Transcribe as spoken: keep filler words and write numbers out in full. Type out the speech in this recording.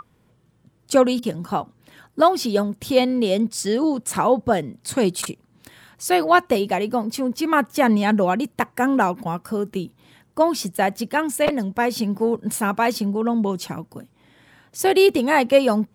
就你幸福，拢是用天然植物草本萃取。所以我第一甲你讲，像即马遮尔热，你逐工流汗烤地，讲实在，一工洗两摆身躯、三摆身躯拢无超过。所以你一定要加用